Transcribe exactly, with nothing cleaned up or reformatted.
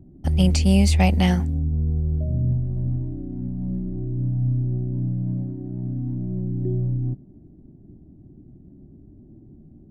don't need to use right now.